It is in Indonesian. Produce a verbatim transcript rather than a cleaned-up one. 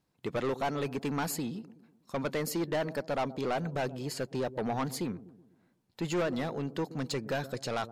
Diperlukan legitimasi, kompetensi, dan keterampilan bagi setiap pemohon SIM. Tujuannya untuk mencegah kecelakaan